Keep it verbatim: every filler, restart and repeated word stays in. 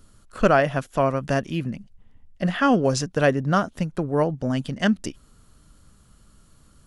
could I have thought of that evening? And how was it that I did not think the world blank and empty?